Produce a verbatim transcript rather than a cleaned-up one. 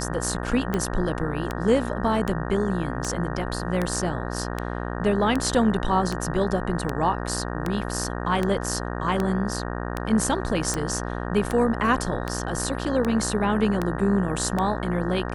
insects that secrete this polypary live by the billions in the depths of their cells. Their limestone deposits build up into rocks, reefs, islets, islands. In some places, they form atolls, a circular ring surrounding a lagoon or small inner lake